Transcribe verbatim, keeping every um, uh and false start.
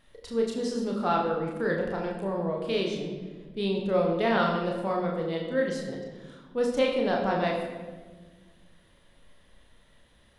to which Missus Micawber referred upon a former occasion, being thrown down in the form of an advertisement, was taken up by my